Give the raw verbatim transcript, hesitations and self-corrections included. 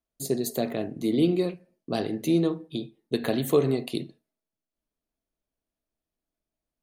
se destacan Dillinger, Valentino y The California Kid.